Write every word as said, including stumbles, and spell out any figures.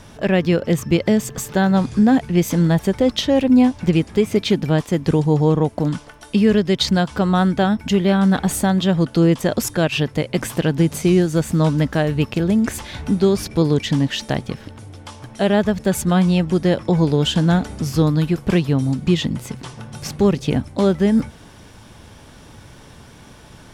Радіо ес бі ес станом на вісімнадцяте червня дві тисячі двадцять другого року. Юридична команда Джуліана Ассанжа готується оскаржити екстрадицію засновника WikiLeaks до Сполучених Штатів. Рада в Тасманії буде оголошена зоною прийому біженців. В спорті один